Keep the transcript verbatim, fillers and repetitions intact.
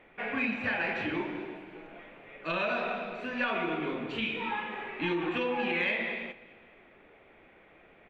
跪下来求，而是要有勇气，有尊严。